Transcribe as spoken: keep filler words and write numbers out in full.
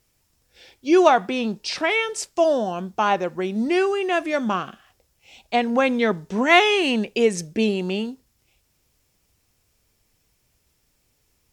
You are being transformed by the renewing of your mind. And when your brain is beaming,